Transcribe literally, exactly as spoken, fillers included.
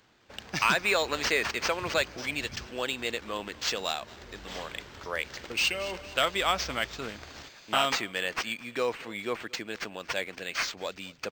I'd be all, let me say this, if someone was like, we need a twenty minute moment chill out in the morning, great. For sure. That would be awesome, actually. Not um, two minutes. You, you go for you go for two minutes and one second, and a sw the, the